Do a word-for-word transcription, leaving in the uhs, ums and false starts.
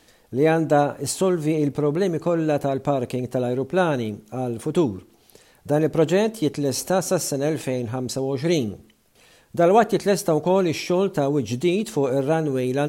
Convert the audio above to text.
li għandha issolvi il-problemi kollha tal-parking tal-ajruplani għal-futur. Dan il-proġett jitlesta sas-sena elfejn u ħamsa u għoxrin. Dalwaqt jitlesta wkoll ix-xogħol ta' wiċċ ġdid fuq ir-runway